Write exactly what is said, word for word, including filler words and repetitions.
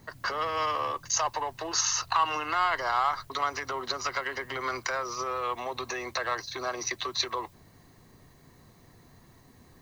că s-a propus amânarea ordonanței de urgență care reglementează modul de interacțiune al instituțiilor